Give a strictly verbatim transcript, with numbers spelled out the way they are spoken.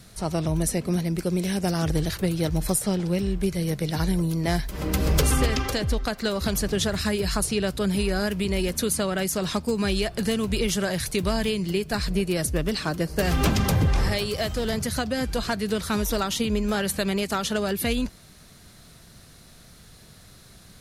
سعد الله مساكم، أهلا بكم لهذا العرض الإخباري المفصل، والبداية بالعناوين. ستة قتلى وخمسة جرحى حصيلة انهيار بناية سوسة، ورئيس الحكومة يأذن بإجراء اختبار لتحديد أسباب الحادث. هيئة الانتخابات تحدد الخامس والعشرين من مارس ثمانية عشر وألفين